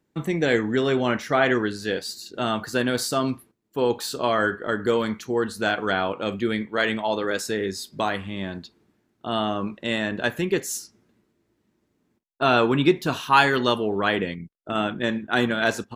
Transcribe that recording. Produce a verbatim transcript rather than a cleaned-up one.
One thing that I really want to try to resist, because um, I know some folks are are going towards that route of doing writing all their essays by hand, um, and I think it's uh, when you get to higher level writing, um, and I you know as a